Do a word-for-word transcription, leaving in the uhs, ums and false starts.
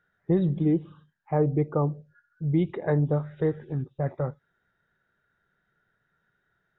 His beliefs have become weak and the faith in Saturn.